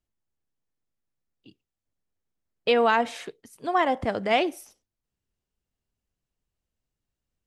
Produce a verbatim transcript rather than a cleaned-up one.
Eu acho. Não era até o dez?